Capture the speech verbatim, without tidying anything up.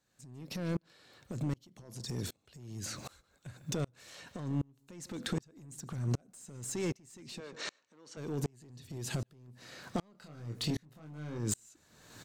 you can, but make it positive, please. And, uh, on Facebook, Twitter, Instagram, that's uh, C eighty-six Show, and also all these interviews have been archived. You can find those